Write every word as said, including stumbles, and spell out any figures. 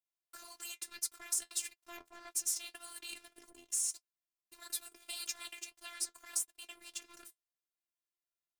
not only into its cross-industry platform on sustainability in the Middle East. He works with major energy players across the MENA region with a